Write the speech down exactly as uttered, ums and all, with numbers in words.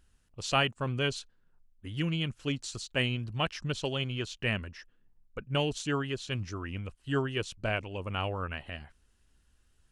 Aside from this, the Union fleet sustained much miscellaneous damage, but no serious injury in the furious battle of an hour and a half.